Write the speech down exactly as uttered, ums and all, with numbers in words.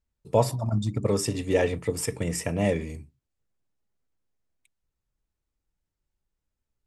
Posso dar uma dica para você de viagem para você conhecer a neve?